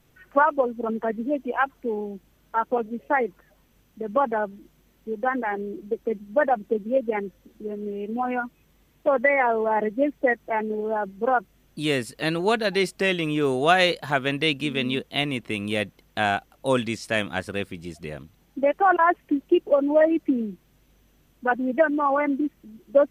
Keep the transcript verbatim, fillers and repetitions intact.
trouble from Kadigeti up to Akoji side, the border of Uganda and the, the border of Kadigeti and Moyo. So they are registered and were brought. Yes, and what are they telling you? Why haven't they given you anything yet uh, all this time as refugees there? They told us to keep on waiting, but we don't know when this, those